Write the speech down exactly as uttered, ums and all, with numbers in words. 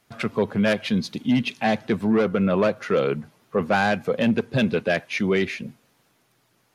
Electrical connections to each active ribbon electrode provide for independent actuation.